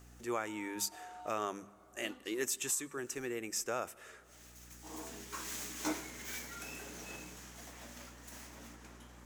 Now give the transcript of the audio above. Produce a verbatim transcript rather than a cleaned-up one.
do I use? Um, and it's just super intimidating stuff.